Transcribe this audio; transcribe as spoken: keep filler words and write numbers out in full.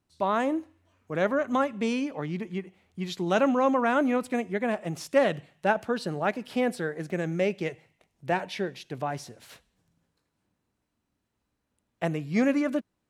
spine, whatever it might be, or you you, you just let them roam around, you know, it's gonna, you're going to, instead, that person, like a cancer, is going to make it, that church, divisive. And the unity of the